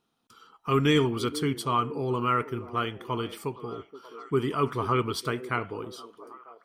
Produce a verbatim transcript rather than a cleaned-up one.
O'Neal was a two-time All-American playing college football with the Oklahoma State Cowboys.